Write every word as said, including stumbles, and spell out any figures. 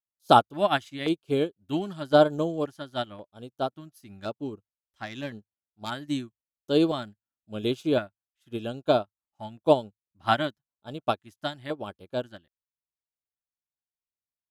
सातवो आशियाई खेळ दोन हजार णव वर्सा जालो आनी तातूंत Singapore, Thailand, Maldives, Taiwan, Malaysia, Sri Lanka, हाँगकाँग, भारत आनी पाकिस्तान हे वांटेकार जाले.